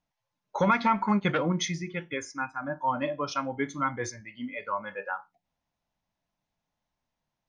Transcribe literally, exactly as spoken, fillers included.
کمکم کن که به اون چیزی که قسمتمه قانع باشم و بتونم به زندگیم ادامه بدم.